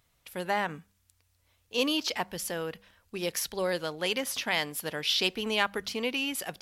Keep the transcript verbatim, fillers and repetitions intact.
for them. In each episode, we explore the latest trends that are shaping the opportunities of